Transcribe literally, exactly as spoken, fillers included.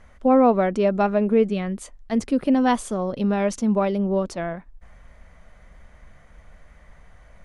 Pour over the above ingredients and cook in a vessel immersed in boiling water.